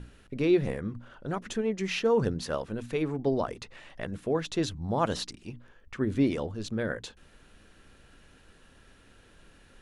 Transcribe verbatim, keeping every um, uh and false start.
It gave him an opportunity to show himself in a favorable light and forced his modesty to reveal his merit.